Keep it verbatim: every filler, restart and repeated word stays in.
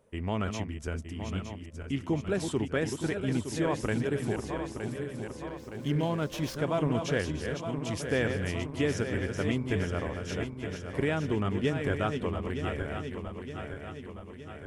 I monaci bizantini, il complesso rupestre iniziò a prendere forma. I monaci scavarono celle, cisterne e chiese direttamente nella roccia, creando un ambiente adatto alla preghiera.